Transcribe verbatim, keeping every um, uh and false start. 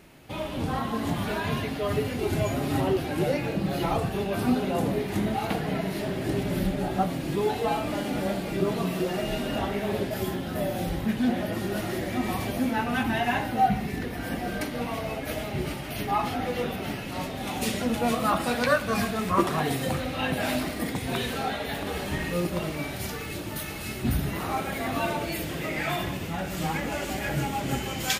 नाश्ता करें दस रुपये भात खाइए।